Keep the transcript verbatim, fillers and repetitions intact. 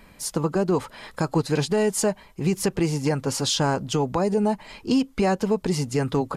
годов, как утверждается, вице-президента США Джо Байдена и пятого президента Украины.